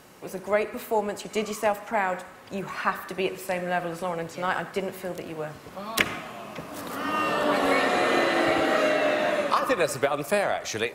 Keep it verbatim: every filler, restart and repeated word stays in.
It was a great performance. You did yourself proud. You have to be at the same level as Lauren, and tonight I didn't feel that you were. I think that's a bit unfair, actually.